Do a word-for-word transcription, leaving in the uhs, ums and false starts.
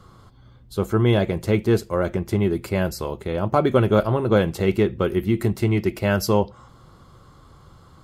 So for me, I can take this or I continue to cancel. Okay, I'm probably going to go, I'm going to go ahead and take it, but if you continue to cancel,